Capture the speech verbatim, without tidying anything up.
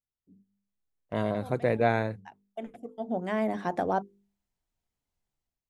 อ่าเข้าใจได้ แบบเป็นคนโมโหง่ายนะคะแต่ว่า